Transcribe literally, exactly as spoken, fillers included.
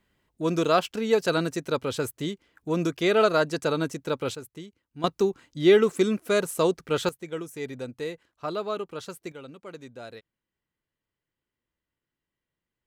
ಒಂದು ರಾಷ್ಟ್ರೀಯ ಚಲನಚಿತ್ರ ಪ್ರಶಸ್ತಿ, ಒಂದು ಕೇರಳ ರಾಜ್ಯ ಚಲನಚಿತ್ರ ಪ್ರಶಸ್ತಿ ಮತ್ತು ಏಳು ಫಿಲ್ಮ್ಫೇರ್ ಸೌತ್ ಪ್ರಶಸ್ತಿಗಳು ಸೇರಿದಂತೆ ಹಲವಾರು ಪ್ರಶಸ್ತಿಗಳನ್ನು ಪಡೆದಿದ್ದಾರೆ.